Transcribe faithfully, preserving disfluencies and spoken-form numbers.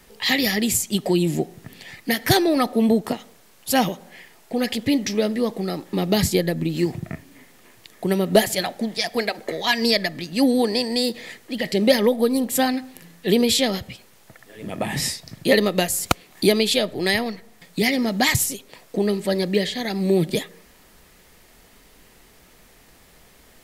Hali halisi iko hivyo. Na kama unakumbuka, sawa, kuna kipindi tuliambiwa kuna mabasi ya W. Kuna mabasi yanakuja kwenda mkoani ya W nini, nikatembea logo nyingi sana. Limeshia wapi? Yale mabasi. Yale mabasi yameishia wapi? Unayaona? Yale mabasi kuna mfanyabiashara mmoja